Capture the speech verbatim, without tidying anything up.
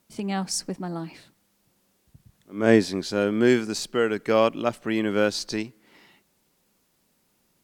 anything else with my life. Amazing. So move of the Spirit of God, Loughborough University.